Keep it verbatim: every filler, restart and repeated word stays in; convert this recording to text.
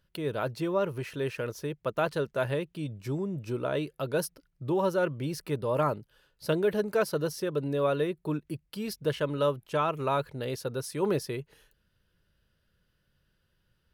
के राज्यवार विश्लेषण से पता चलता है कि जून जुलाई अगस्त, दो हजार बीस के दौरान संगठन का सदस्य बनने वाले कुल इक्कीस दशमलव चार लाख नए सदस्यों में से